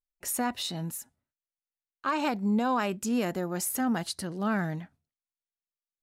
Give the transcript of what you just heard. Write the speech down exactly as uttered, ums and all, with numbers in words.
exceptions. I had no idea there was so much to learn.